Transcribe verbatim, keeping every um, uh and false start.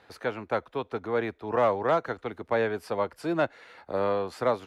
Скажем так, кто-то говорит «ура, ура», как только появится вакцина, сразу